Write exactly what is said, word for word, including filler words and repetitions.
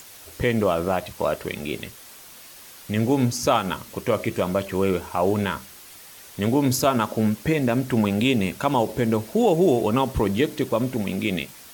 upendo wa dhati kwa watu wengine. Ni ngumu sana kutoa kitu ambacho wewe hauna. Ni ngumu sana kumpenda mtu mwingine kama upendo huo huo unao project kwa mtu mwingine